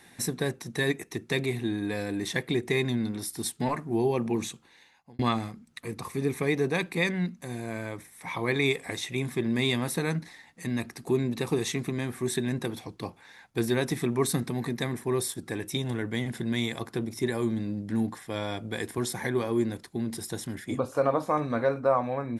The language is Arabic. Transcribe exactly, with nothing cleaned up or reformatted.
الناس ابتدت تت- تتجه ل- لشكل تاني من الاستثمار وهو البورصة. هما تخفيض الفايدة ده كان آه، في حوالي عشرين في المية مثلا، انك تكون بتاخد عشرين في المية من الفلوس اللي انت بتحطها. بس دلوقتي في البورصة انت ممكن تعمل فرص في التلاتين ولا أربعين في المية، اكتر بكتير قوي من البنوك، فبقت فرصة حلوة قوي انك تكون بتستثمر فيها. بس انا بسمع عن المجال ده عموما